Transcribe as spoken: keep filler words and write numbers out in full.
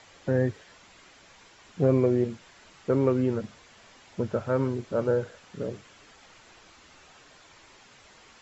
ماشي. يلا بينا. يلا بينا. متحمس على. يلا.